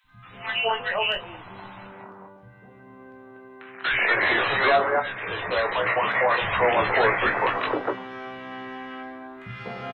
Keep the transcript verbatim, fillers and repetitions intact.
one over eight. Yeah, it's uh, one four, one four, three four.